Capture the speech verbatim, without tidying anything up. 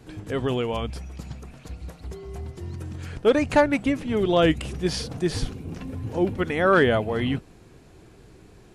It really won't. Though they kind of give you like this this open area where you